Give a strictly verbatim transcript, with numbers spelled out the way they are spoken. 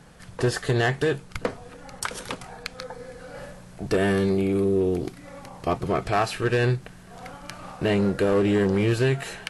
disconnect it. Then you pop my password in. Then go to your music.